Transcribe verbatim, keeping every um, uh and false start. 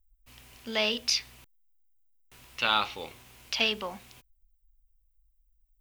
late, tafel, table.